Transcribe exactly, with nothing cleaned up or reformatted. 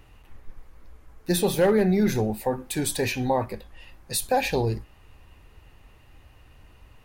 This was very unusual for a two-station market, especially